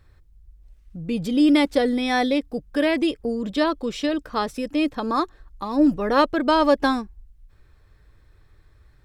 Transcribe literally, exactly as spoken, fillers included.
बिजली नै चलने आह्‌ले कुक्करै दी ऊर्जा कुशल खासियतें थमां अऊं बड़ा प्रभावत आं।